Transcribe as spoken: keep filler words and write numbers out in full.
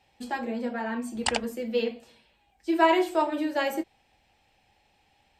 no Instagram, já vai lá me seguir pra você ver de várias formas de usar esse